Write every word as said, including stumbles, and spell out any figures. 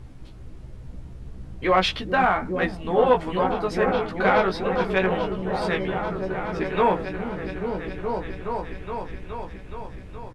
Eu acho que dá, mas novo, novo tá saindo muito caro. Você não prefere um, um semi, semi novo?